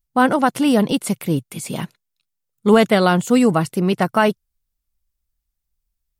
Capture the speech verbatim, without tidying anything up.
vaan ovat liian itsekriittisiä. Luetellaan sujuvasti, mitä kaikki